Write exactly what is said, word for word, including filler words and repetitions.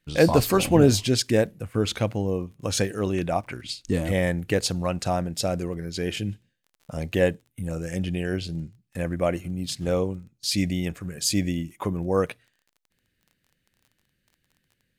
And the first one is just get the first couple of, let's say, early adopters, yeah. and get some runtime inside the organization. Uh, get you know the engineers and, and everybody who needs to know, see the information, see the equipment work.